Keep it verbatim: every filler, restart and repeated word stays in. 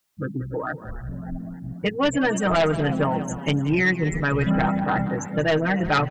before. It wasn't until I was an adult and years into my witchcraft practice that I learned about